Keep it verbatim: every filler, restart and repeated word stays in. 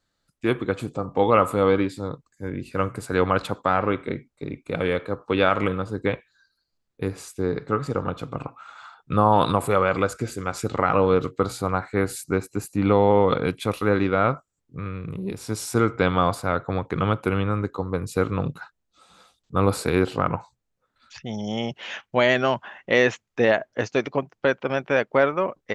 Yo de Pikachu tampoco la fui a ver y eso, que dijeron que salió Omar Chaparro y que, que, que había que apoyarlo y no sé qué. Este, creo que sí era Omar Chaparro. No, no fui a verla, es que se me hace raro ver personajes de este estilo hechos realidad. Mm, y ese es el tema, o sea, como que no me terminan de convencer nunca. No lo sé, es raro. Sí, bueno, este, estoy completamente de acuerdo.